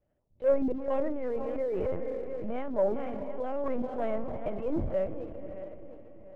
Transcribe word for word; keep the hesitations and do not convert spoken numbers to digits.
During the Quaternary period, mammals, flowering plants, and insects